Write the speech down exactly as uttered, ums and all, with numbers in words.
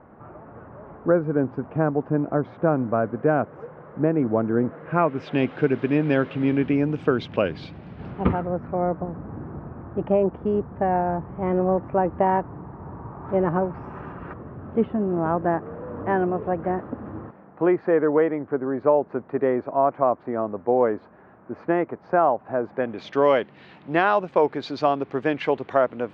Residents of Campbellton are stunned by the deaths, many wondering how the snake could have been in their community in the first place. I thought it was horrible. You can't keep uh, animals like that in a house. They shouldn't allow that, animals like that. Police say they're waiting for the results of today's autopsy on the boys. The snake itself has been destroyed. Now the focus is on the Provincial Department of